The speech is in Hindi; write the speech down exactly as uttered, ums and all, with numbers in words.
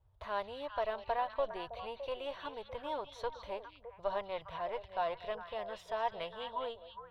स्थानीय परंपरा को देखने के लिए हम इतने उत्सुक थे, वह निर्धारित कार्यक्रम के अनुसार नहीं हुई।